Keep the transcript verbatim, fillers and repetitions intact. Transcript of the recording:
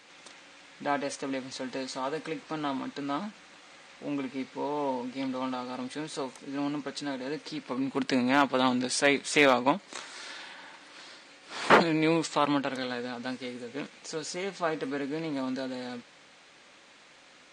Dot SW அப்படின்னு சொல்லிட்டு. So அதை கிளிக் பண்ணால் மட்டும்தான் உங்களுக்கு இப்போது கேம் டவுன்லோட் ஆக ஆரம்பிச்சிடும். ஸோ இது ஒன்றும் பிரச்சனை கிடையாது, கீப் அப்படின்னு கொடுத்துக்கோங்க, அப்போ தான் வந்து சேவ் சேவ் ஆகும். நியூ ஃபார்மேட்டாக இருக்கல இது அதான் கேட்குது. ஸோ சேவ் ஆகிட்ட பிறகு நீங்கள் வந்து அதை